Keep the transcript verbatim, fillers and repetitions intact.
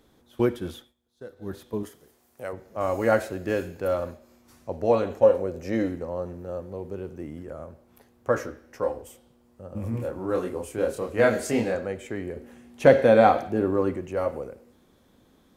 switches set where it's supposed to be. Yeah, uh, we actually did um, a boiling point with Jude on a little bit of the uh, pressure controls uh, mm-hmm. that really goes through that. So if you haven't seen that, make sure you check that out. Did a really good job with it.